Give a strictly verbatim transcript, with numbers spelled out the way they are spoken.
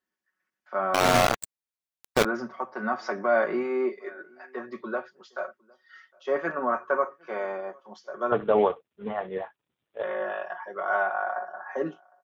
ف أنت لازم تحُط لنَفْسك بقى إيه، الأهداف دي كُلّها في المستقبل. شايف إن مُرتّبك في مستقبلك دوّة المهني ده آآ هيبقى حلو؟